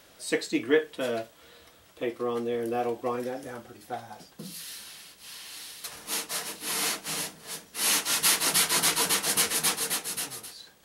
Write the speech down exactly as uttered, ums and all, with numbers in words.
sixty grit uh, paper on there, and that'll grind that down pretty fast.